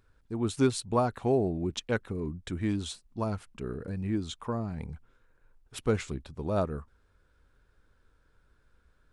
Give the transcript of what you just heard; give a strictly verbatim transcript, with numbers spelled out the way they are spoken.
It was this black hole which echoed to his laughter and his crying, especially to the latter.